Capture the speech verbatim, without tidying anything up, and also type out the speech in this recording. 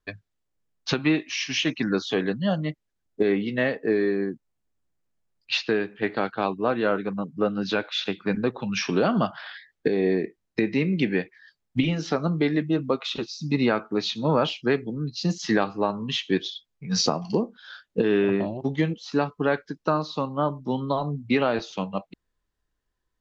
E, tabii şu şekilde söyleniyor hani e, yine e, işte P K K'lılar yargılanacak şeklinde konuşuluyor ama e, dediğim gibi bir insanın belli bir bakış açısı, bir yaklaşımı var ve bunun için silahlanmış bir insan bu. E, Aha. Bugün silah bıraktıktan sonra bundan bir ay sonra